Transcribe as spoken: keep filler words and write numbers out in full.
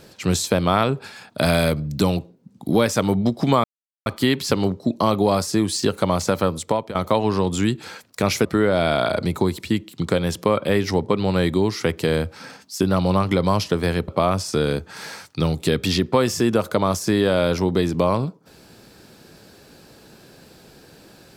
je me suis fait mal. Euh, donc, ouais, ça m'a beaucoup manqué, puis ça m'a beaucoup angoissé aussi, recommencer à faire du sport. Puis encore aujourd'hui, quand je fais un peu à mes coéquipiers qui me connaissent pas, hey, je vois pas de mon œil gauche, fait que c'est dans mon angle mort, je te verrai pas. Euh, donc, euh, puis j'ai pas essayé de recommencer à jouer au baseball.